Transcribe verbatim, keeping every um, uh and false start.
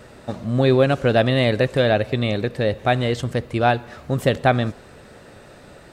Muy buenos, pero también en el resto de la región y en el resto de España. Y es un festival, un certamen